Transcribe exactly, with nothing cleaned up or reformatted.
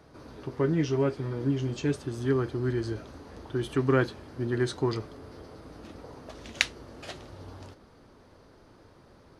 то по ней желательно в нижней части сделать вырезы, то есть убрать виделись кожи.